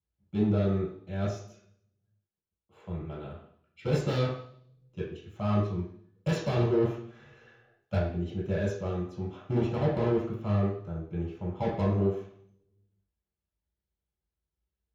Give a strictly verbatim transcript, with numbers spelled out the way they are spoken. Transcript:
Bin dann erst von meiner Schwester, die hat mich gefahren zum S-Bahnhof. Dann bin ich mit der S-Bahn zum Münchner Hauptbahnhof gefahren. Dann bin ich vom Hauptbahnhof